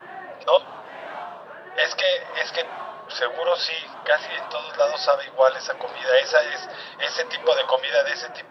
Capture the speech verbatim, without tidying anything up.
No, es que, es que seguro sí, casi en todos lados sabe igual esa comida, esa es, ese tipo de comida de ese tipo.